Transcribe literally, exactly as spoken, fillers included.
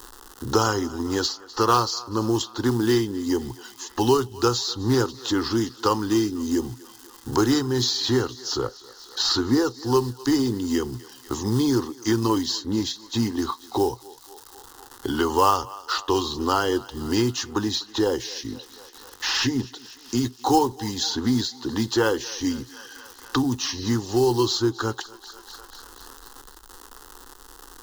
Дай мне страстным устремлением вплоть до смерти жить томлением, бремя сердца светлым пеньем в мир иной снести легко. Льва, что знает меч блестящий, щит и копий свист летящий, тучьи волосы, как